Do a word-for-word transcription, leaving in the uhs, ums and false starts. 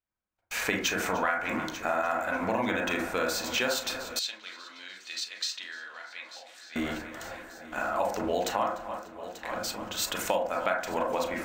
feature for wrapping. Uh, and what I'm going to do first is just simply remove this exterior wrapping off the, uh, off the wall type. Okay, so I'll just default that back to what it was before.